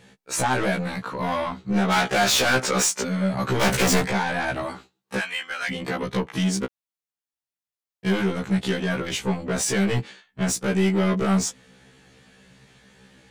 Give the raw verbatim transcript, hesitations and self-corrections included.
szervernek a leváltását, azt a következő kárára tenném be leginkább a top tízbe. Örülök neki, hogy erről is fogunk beszélni, ez pedig a Browns